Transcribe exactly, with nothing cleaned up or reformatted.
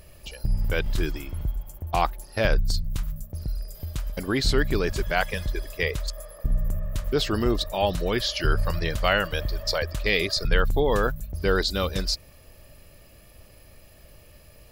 fed to the Oct heads and recirculates it back into the case. This removes all moisture from the environment inside the case, and therefore there is no insect.